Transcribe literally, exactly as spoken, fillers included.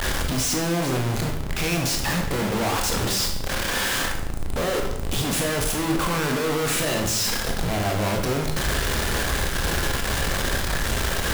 He seemed in Kane's apple blossoms. But he fell three-cornered over a fence that I vaulted.